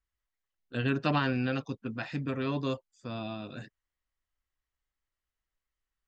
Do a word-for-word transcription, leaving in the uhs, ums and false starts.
ده غير طبعا ان انا كنت بحب الرياضه ف